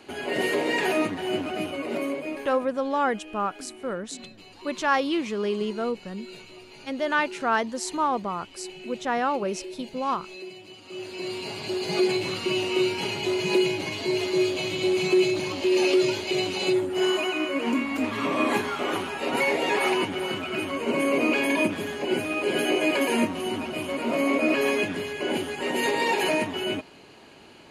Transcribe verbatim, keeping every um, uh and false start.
Over the large box first, which I usually leave open, and then I tried the small box, which I always keep locked.